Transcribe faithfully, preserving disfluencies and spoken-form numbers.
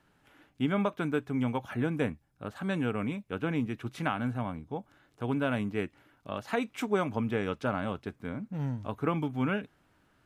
이명박 전 대통령과 관련된 사면 여론이 여전히 이제 좋지는 않은 상황이고 더군다나 이제 사익 추구형 범죄였잖아요. 어쨌든 음. 그런 부분을